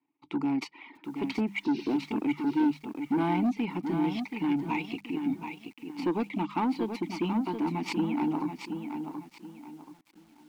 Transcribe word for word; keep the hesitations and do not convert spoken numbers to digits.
Portugals vertrieb die erste Euphorie. Nein, sie hatte nicht klein beigegeben. Zurück nach Hause zu ziehen war damals nie erlaubt.